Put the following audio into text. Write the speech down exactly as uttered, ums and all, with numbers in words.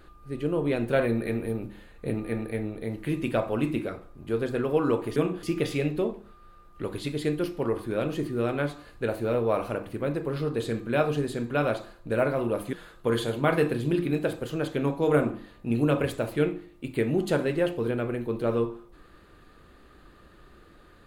Es decir, yo no voy a entrar en, en, en, en, en, en crítica política. Yo, desde luego, lo que sí que siento, lo que sí que siento es por los ciudadanos y ciudadanas de la ciudad de Guadalajara, principalmente por esos desempleados y desempleadas de larga duración, por esas más de tres mil quinientas personas que no cobran ninguna prestación y que muchas de ellas podrían haber encontrado